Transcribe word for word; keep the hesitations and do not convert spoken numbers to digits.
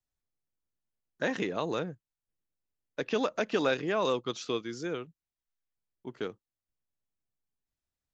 É real, é. Aquilo, aquilo é real, é o que eu te estou a dizer. O quê?